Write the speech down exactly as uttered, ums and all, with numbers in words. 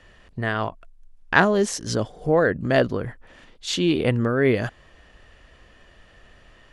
Now, Alice is a horrid meddler. She and Maria